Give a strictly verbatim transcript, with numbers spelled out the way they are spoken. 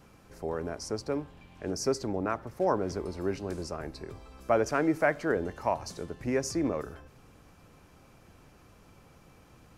for in that system, and the system will not perform as it was originally designed to. By the time you factor in the cost of the P S C motor,